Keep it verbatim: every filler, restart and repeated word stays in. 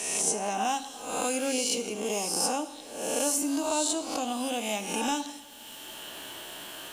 पहिरोले क्षति पुर्याएको छ र सिन्धुपाल्चोक तनहुँ र म्याग्दीमा